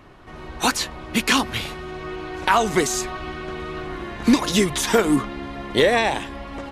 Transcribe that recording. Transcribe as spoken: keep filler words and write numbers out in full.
What? It can't be. Alvis! Not you too! Yeah.